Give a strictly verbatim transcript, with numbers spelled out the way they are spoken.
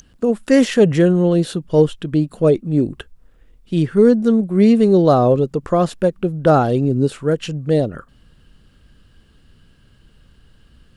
though fish are generally supposed to be quite mute. He heard them grieving aloud at the prospect of dying in this wretched manner.